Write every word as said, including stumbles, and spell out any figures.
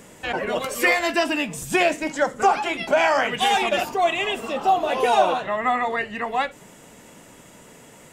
You know what? Santa doesn't exist! It's your fucking parents! Oh, you destroyed innocence! Oh my god! No, no, no, wait, you know what?